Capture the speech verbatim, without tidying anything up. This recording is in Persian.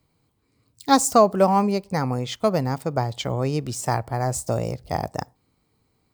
از تابلوهام یک نمایشگاه به نفع بچه‌های بی سرپرست دایر کردم.